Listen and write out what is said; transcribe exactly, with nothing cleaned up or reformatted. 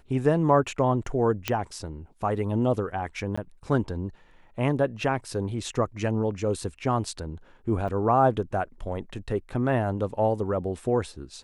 He then marched on toward Jackson, fighting another action at Clinton, and at Jackson he struck General Joseph Johnston, who had arrived at that point to take command of all the rebel forces.